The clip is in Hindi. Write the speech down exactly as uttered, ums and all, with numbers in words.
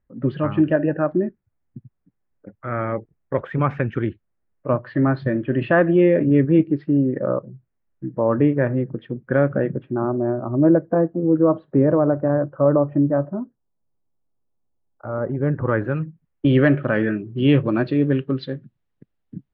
दूसरा ऑप्शन हाँ। क्या दिया था आपने? Proxima Centauri. प्रोक्सिमा सेंचुरी, शायद ये ये भी किसी बॉडी का ही कुछ उपग्रह का ही कुछ नाम है। हमें लगता है कि वो जो आप स्पेयर वाला, क्या है थर्ड ऑप्शन क्या था? Event horizon. इवेंट होराइजन, ये होना चाहिए बिल्कुल से।